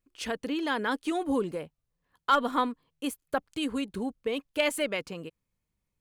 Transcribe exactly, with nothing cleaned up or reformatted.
چھتری لانا کیوں بھول گئے؟ اب ہم اس تپتی ہوئی دھوپ میں کیسے بیٹھیں گے؟